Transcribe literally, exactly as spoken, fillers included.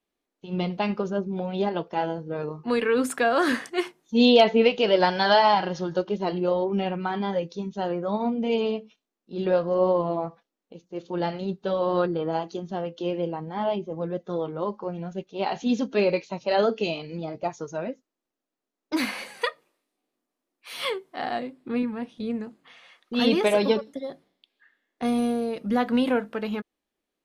Se inventan cosas muy alocadas luego. Muy rebuscado. Sí, así de que de la nada resultó que salió una hermana de quién sabe dónde y luego este fulanito le da quién sabe qué de la nada y se vuelve todo loco y no sé qué. Así súper exagerado que ni al caso, ¿sabes? Ay, me imagino. ¿Cuál Sí, es pero yo, otra? Eh, Black Mirror, por ejemplo.